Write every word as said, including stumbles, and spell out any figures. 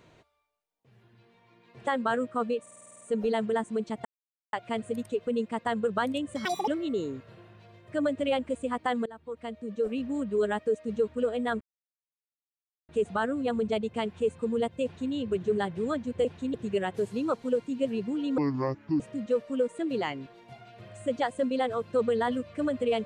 Tan baru COVID sembilan belas mencatatkan sedikit peningkatan berbanding sebelum ini. Kementerian Kesihatan melaporkan tujuh ribu dua ratus tujuh puluh enam kes baru yang menjadikan kes kumulatif kini berjumlah dua juta tiga ratus lima puluh tiga ribu lima ratus tujuh puluh sembilan. Sejak sembilan Oktober lalu, Kementerian